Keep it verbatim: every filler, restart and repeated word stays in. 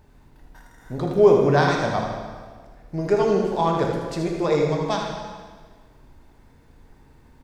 มึงก็พูดกับกูได้แต่แบบมึงก็ต้อง move on กับชีวิตตัวเองมั้งป่ะ